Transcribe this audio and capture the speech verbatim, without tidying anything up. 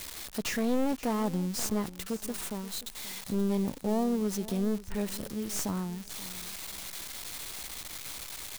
A tree in the garden snapped with the frost, and then all was again perfectly silent.